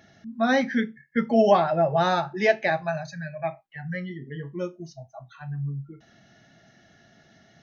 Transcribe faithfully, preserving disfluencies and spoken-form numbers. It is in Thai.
ไม่คือคือกูอ่ะแบบว่าเรียกแก๊ปมาแล้วใช่ไหมแล้วแบบแก๊ปแม่งอยู่ๆก็ยกเลิกกูสองสามคันนะมึงคือ